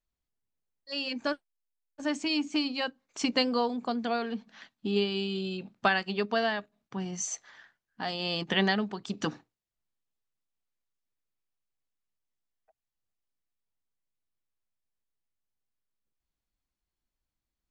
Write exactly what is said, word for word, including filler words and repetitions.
Y entonces sí, sí, yo sí tengo un control y, para que yo pueda, pues, eh, entrenar un poquito.